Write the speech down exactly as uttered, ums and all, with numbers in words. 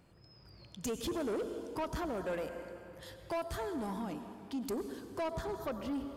দেখিবলৈ কঁঠালৰ দৰে, কঁঠাল নহয় কিন্তু কঁঠাল সদৃশ